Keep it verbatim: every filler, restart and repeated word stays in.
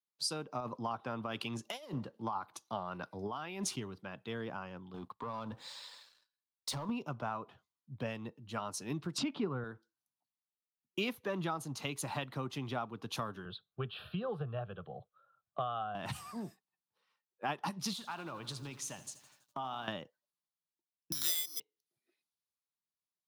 episode of Locked On Vikings and Locked On Lions, here with Matt Derry. I am Luke Braun. Tell me about Ben Johnson. In particular, if Ben Johnson takes a head coaching job with the Chargers, which feels inevitable, uh, I, I just I don't know, it just makes sense. Uh, then